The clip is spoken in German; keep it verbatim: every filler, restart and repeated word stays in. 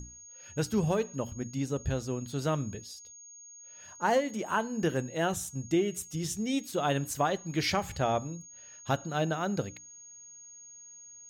dass du heute noch mit dieser Person zusammen bist. All die anderen ersten Dates, die es nie zu einem zweiten geschafft haben, hatten eine andere.